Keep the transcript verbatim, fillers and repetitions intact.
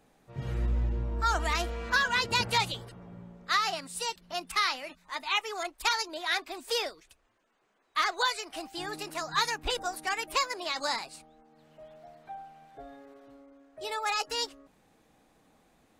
All right, all right, now, Judgy. I am sick and tired of everyone telling me I'm confused. I wasn't confused until other people started telling me I was. You know what I think?